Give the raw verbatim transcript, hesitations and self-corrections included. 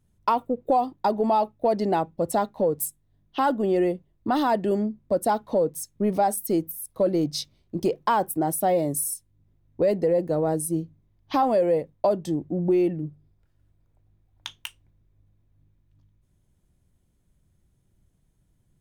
akwụkwọ agụmakwụkwọ dị na Port Harcourt. Ha gụnyere Mahadum Port Harcourt, Rivers State College nke Arts na Science, wdg. Ha nwere ọdụ ụgbọelu.